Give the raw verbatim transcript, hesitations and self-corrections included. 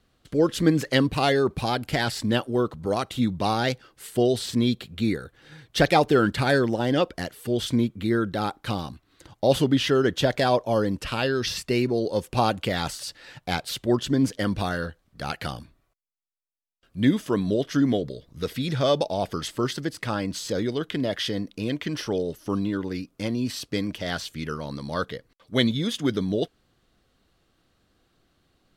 Sportsman's Empire Podcast Network, brought to you by Full Sneak Gear. Check out their entire lineup at full sneak gear dot com. Also be sure to check out our entire stable of podcasts at sportsmans empire dot com. New from Moultrie Mobile, the Feed Hub offers first-of-its-kind cellular connection and control for nearly any spin cast feeder on the market. When used with the Moultrie